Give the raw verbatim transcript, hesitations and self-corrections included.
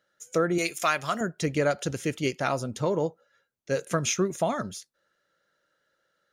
thirty-eight thousand five hundred to get up to the fifty-eight thousand total that from Schrute Farms.